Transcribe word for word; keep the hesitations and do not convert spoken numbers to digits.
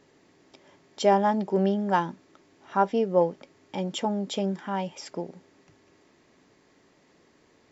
Jalan Gumilang Harvey Road and Chung Cheng High School